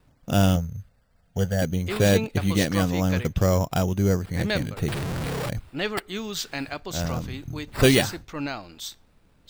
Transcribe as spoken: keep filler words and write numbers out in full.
Um, with that being said, if you get me on the line with a pro, I will do everything Remember, I can to take it away. Never use an apostrophe um, with possessive so yeah. pronouns.